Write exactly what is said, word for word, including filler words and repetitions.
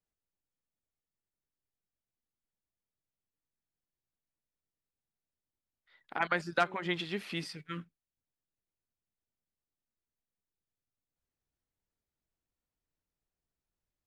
Ah, mas lidar com gente é difícil, viu?